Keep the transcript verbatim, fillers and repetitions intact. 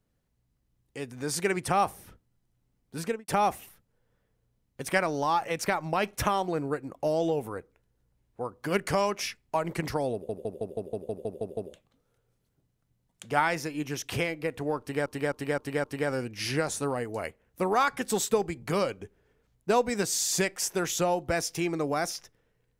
It, this is going to be tough. This is going to be tough. It's got a lot. It's got Mike Tomlin written all over it. We're a good coach, uncontrollable. Guys that you just can't get to work together, together, together, together, together just the right way. The Rockets will still be good. They'll be the sixth or so best team in the West.